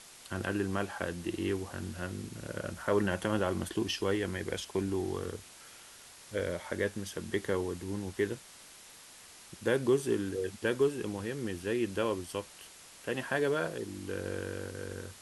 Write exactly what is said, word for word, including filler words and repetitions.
هنقلل ملح قد ايه، وهنحاول نعتمد على المسلوق شوية، ما يبقاش كله حاجات مسبكة ودهون وكده. ده جزء ده جزء مهم زي الدواء بالظبط. تاني حاجة بقى